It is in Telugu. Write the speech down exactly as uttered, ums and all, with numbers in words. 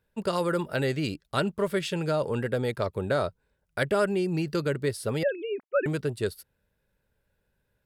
కావడం అనేది అన్ ప్రొఫెషనల్గా ఉండటమే కాకుండా, అటార్నీ మీతో గడిపే సమయాన్ని పరిమితం చేస్తుంది.